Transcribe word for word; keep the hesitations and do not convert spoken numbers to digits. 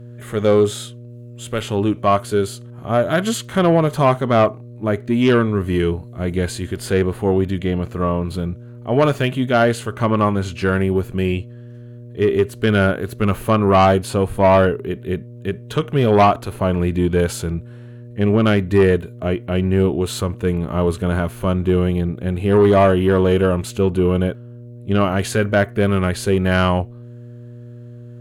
for those special loot boxes. I, I just kind of want to talk about like the year in review, I guess you could say, before we do Game of Thrones. And I want to thank you guys for coming on this journey with me. It, it's been a it's been a fun ride so far. It it it took me a lot to finally do this, and and when I did, I, I knew it was something I was going to have fun doing, and, and here we are a year later, I'm still doing it. You know, I said back then and I say now,